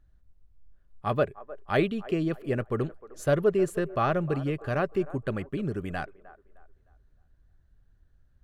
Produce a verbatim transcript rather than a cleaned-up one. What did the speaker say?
அவர் ITKF எனப்படும் சர்வதேச பாரம்பரிய கராத்தே கூட்டமைப்பை நிறுவினார்.